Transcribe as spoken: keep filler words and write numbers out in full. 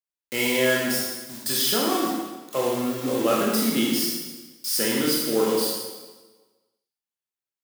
And Deshaun, eleven T Ds, same as Bortles.